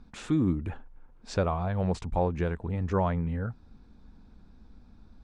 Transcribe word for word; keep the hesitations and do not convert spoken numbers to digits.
"Food," said I, almost apologetically, and drawing near.